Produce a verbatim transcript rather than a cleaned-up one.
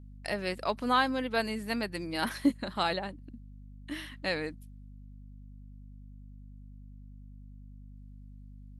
Evet, Oppenheimer'ı ben izlemedim ya halen. Evet.